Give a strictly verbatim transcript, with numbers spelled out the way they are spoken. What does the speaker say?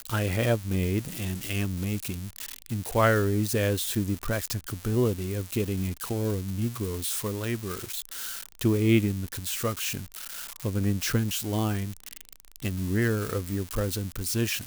I have made and am making inquiries as to the practicability of getting a corps of Negroes for laborers to aid in the construction of an entrenched line in rear of your present position.